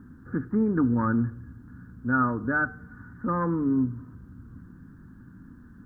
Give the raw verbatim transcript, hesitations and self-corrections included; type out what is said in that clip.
fifteen to one. Now that's some